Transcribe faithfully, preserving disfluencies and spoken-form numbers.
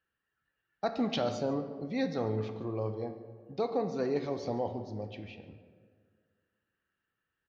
A tymczasem wiedzą już królowie, dokąd zajechał samochód z Maciusiem.